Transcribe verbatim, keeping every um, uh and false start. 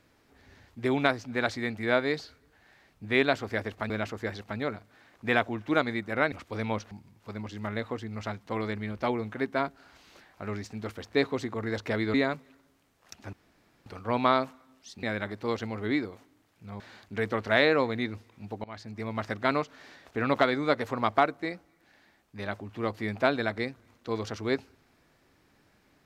de una de las identidades de la sociedad española, de la sociedad española, de la cultura mediterránea. Podemos, podemos ir más lejos, irnos al toro del Minotauro en Creta, a los distintos festejos y corridas que ha habido tanto en Roma, de la que todos hemos bebido. No retrotraer o venir un poco más en tiempos más cercanos, pero no cabe duda que forma parte de la cultura occidental de la que todos a su vez